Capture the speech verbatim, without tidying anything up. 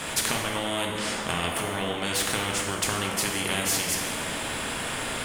coming on, uh, former Ole Miss coach returning to the S E C.